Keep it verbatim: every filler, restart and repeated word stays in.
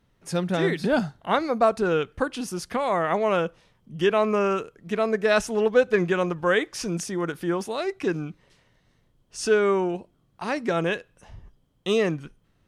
Sometimes. Dude, yeah. I'm about to purchase this car. I want to get on the get on the gas a little bit, then get on the brakes and see what it feels like. And so I gun it, and